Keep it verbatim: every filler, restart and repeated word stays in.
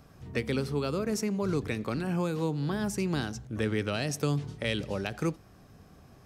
de que los jugadores se involucren con el juego más y más. Debido a esto, el Ola Club